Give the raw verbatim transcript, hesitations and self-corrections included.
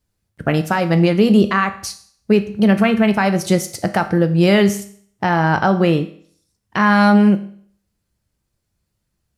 twenty-five, and we're really at with, you know, twenty twenty-five is just a couple of years uh, away. Um,